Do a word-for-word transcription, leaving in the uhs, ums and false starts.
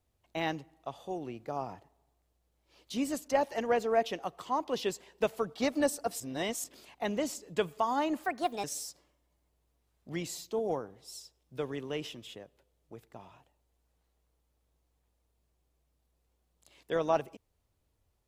and a holy God. Jesus' death and resurrection accomplishes the forgiveness of sins, and this divine forgiveness restores the relationship with God. There are a lot of